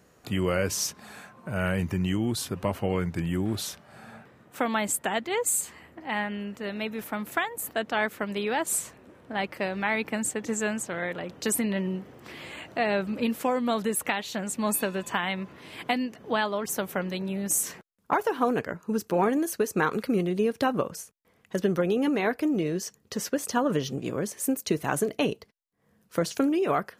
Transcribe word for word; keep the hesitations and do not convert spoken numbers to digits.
the U S uh, in the news, above all in the news? From my studies and uh, maybe from friends that are from the U S, like uh, American citizens, or like just in an, um, informal discussions most of the time. And, well, also from the news. Arthur Honegger, who was born in the Swiss mountain community of Davos, has been bringing American news to Swiss television viewers since two thousand eight. First from New York,